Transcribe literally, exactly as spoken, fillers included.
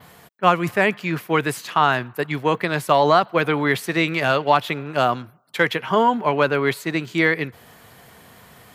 God, we thank you for this time that you've woken us all up, whether we're sitting uh, watching um, church at home or whether we're sitting here in